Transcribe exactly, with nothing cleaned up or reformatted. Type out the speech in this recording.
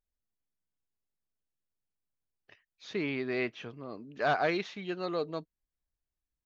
Sí, de hecho, no, ya- ahí sí yo no lo, no